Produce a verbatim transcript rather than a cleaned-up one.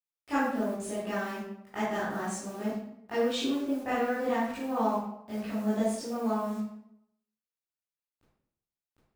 "Come, Philip," said Guy, at that last moment, "I wish you would think better of it after all, and come with us to Milan."